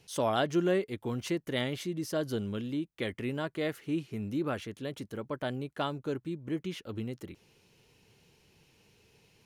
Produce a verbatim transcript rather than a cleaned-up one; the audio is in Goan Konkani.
सोळा जुलय एकुणशे त्र्यायंशीं दिसा जल्मल्ली कॅटरीना कैफ ही हिंदी भाशेंतल्या चित्रपटांनी काम करपी ब्रिटीश अभिनेत्री.